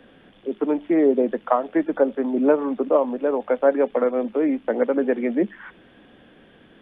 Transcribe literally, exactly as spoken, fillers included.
ఇప్పటి నుంచి ఏదైతే కాంక్రీట్ కలిపే మిల్లర్ ఉంటుందో ఆ మిల్లర్ ఒక్కసారిగా పడడంతో ఈ సంఘటన జరిగింది.